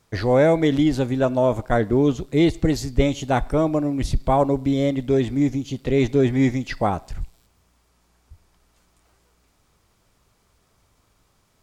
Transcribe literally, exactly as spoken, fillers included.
Joel Melisa Villanova Cardoso, ex-presidente da Câmara Municipal no biênio dois mil e vinte e três a dois mil e vinte e quatro.